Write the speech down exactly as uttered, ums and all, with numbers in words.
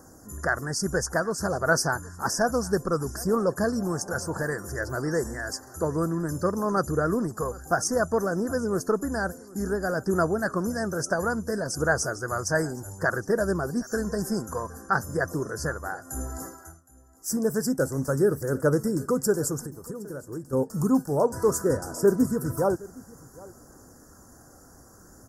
Carnes y pescados a la brasa, asados de producción local y nuestras sugerencias navideñas. Todo en un entorno natural único. Pasea por la nieve de nuestro Pinar y regálate una buena comida en restaurante Las Brasas de Balsaín, carretera de Madrid treinta y cinco. Haz ya tu reserva. Si necesitas un taller cerca de ti, coche de sustitución gratuito, Grupo Autos Gea, servicio oficial.